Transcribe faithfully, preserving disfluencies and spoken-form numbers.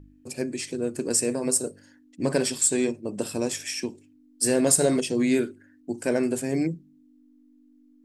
ما تحبش كده، تبقى سايبها مثلا مكنة شخصية ما تدخلهاش في الشغل، زي مثلا مشاوير والكلام ده، فاهمني؟